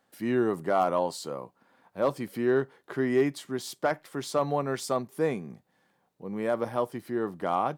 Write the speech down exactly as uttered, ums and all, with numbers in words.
Fear of God also. A healthy fear creates respect for someone or something. When we have a healthy fear of God,